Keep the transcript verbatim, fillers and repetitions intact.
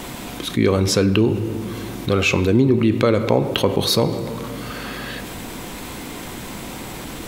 parce qu'il y aura une salle d'eau dans la chambre d'amis. N'oubliez pas la pente, trois pour cent.